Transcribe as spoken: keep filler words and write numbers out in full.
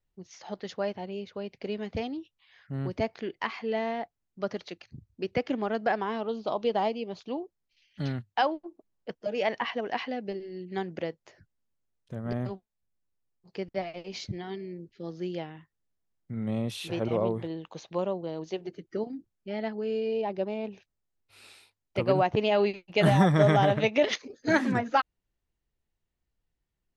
وتحط شوية عليه شوية كريمة تاني، مم. وتاكل أحلى باتر تشيكن. بيتاكل مرات بقى معاها رز أبيض عادي مسلوق، مم. أو الطريقة الأحلى والأحلى بالنان بريد. تمام. جو كده عيش نان فظيع، ماشي، حلو بيتعمل قوي. بالكزبرة و- وزبدة الثوم. يا لهوي على جمال. طب انت. تجوعتني قوي كده يا عبد الله على فكرة. ما يصح.